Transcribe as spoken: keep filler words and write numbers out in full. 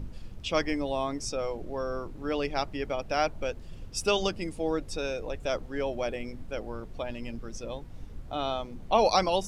chugging along, so we're really happy about that, but still looking forward to like that real wedding that we're planning in Brazil. Um, oh, I'm al